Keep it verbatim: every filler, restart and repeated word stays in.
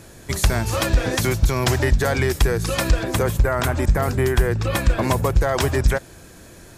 Makes sense. Too soon with the jolly test. Touchdown at the town they red. I'm a butter with the dry.